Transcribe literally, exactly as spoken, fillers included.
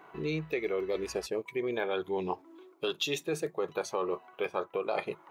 ni integró organización criminal alguno. El chiste se cuenta solo, resaltó Laje.